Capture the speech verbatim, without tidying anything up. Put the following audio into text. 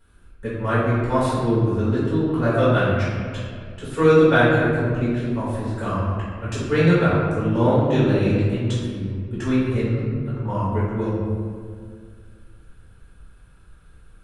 It might be possible, with a little clever management, to throw the banker completely off his guard, and to bring about the long-delayed interview between him and Margaret Wilmot.